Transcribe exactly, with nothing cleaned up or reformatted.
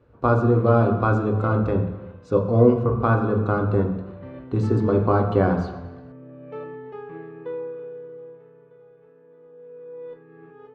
Positive vibe, positive content. So Om for positive content. This is my podcast.